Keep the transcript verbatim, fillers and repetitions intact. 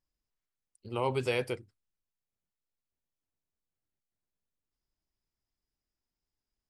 اللي هو بداية ال...